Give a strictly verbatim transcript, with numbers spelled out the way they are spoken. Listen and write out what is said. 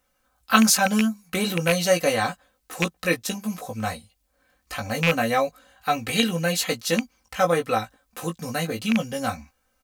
आं सानो बे लुनाय जायगाया भुट-प्रेतजों बुंफबनाय। थांनाय मोनायाव आं बे लुनाय साइटजों थाबायब्ला भुट नुनाय बायदि मोनदों आं।